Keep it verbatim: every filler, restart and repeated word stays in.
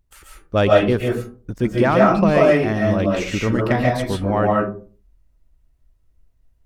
Like, like if, if the, the gunplay and like shooter mechanics were more